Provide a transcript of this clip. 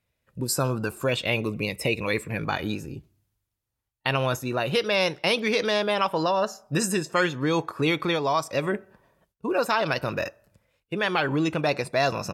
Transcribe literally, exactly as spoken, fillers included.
with some of the fresh angles being taken away from him by Easy. I don't want to see like Hitman, angry Hitman man off a loss. This is his first real clear, clear loss ever. Who knows how he might come back? Hitman might really come back and spaz on something.